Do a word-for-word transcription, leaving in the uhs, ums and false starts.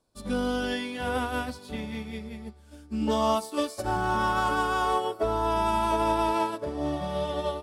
Ganhaste nosso Salvador.